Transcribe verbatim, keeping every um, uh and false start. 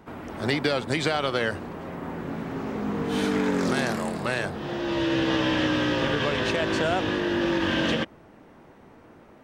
And he doesn't. He's out of there. Man, oh, man. Everybody checks up.